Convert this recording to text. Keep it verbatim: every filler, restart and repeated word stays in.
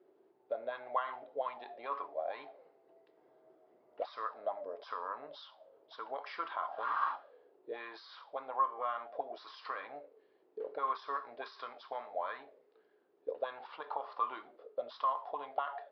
and then wind, wind it the other way a certain number of turns. So what should happen is when the rubber band pulls the string, it'll go a certain distance one way, it'll then flick off the loop and start pulling back